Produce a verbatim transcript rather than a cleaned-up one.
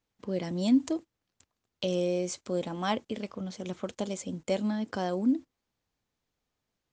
Empoderamiento es poder amar y reconocer la fortaleza interna de cada uno